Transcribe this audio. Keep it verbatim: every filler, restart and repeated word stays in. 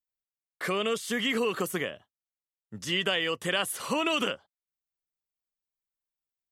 この主義法こそが時代を照らす炎だ。